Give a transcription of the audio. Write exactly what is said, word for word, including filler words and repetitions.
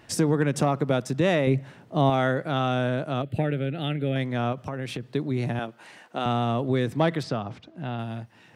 that we're going to talk about today are uh, uh, part of an ongoing uh, partnership that we have uh, with Microsoft. Uh,